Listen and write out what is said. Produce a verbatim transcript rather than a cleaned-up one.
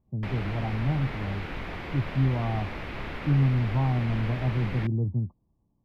Good. What I meant was, if you are in an environment where everybody lives in